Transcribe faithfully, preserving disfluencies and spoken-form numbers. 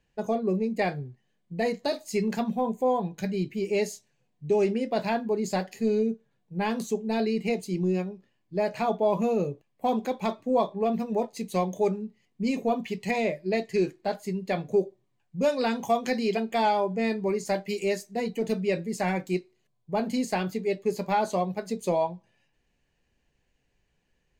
นครหลวงเวียงจันทน์ได้ตัดสินคำร้องฟ้องคดี พี เอส โดยมีประธานบริษัทคือนางสุขนาลีเทพศรีเมืองและเฒ่าปอเฮอพร้อมกับพรรคพวกรวมทั้งหมดสิบสองคนมีความผิดแท้และถูกตัดสินจำคุกเบื้องหลังของคดีดังกล่าวแม่นบริษัท พี เอส ได้จดทะเบียนวิสาหกิจวันที่สามสิบเอ็ดพฤษภาคมสองพันสิบสอง